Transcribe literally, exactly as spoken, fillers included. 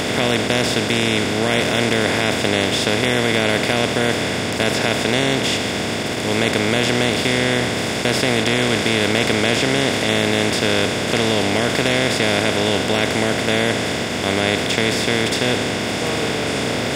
probably best would be right under half an inch. So here we got our caliper, that's half an inch. We'll make a measurement here. Best thing to do would be to make a measurement and then to put a little marker there. See how I have a little black mark there on my tracer tip?